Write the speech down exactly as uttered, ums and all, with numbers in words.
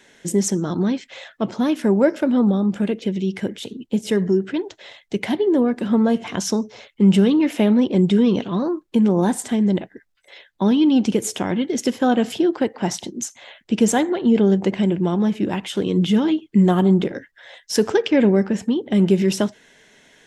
business and mom life, apply for Work From Home Mom Productivity Coaching. It's your blueprint to cutting the work at home life hassle, enjoying your family, and doing it all in less time than ever. All you need to get started is to fill out a few quick questions, because I want you to live the kind of mom life you actually enjoy, not endure. So click here to work with me and give yourself